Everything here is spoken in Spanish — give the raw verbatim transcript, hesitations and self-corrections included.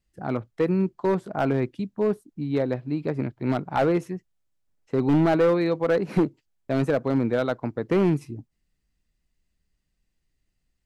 a los técnicos, a los equipos y a las ligas, si no estoy mal. A veces, según mal he oído por ahí, también se la pueden vender a la competencia.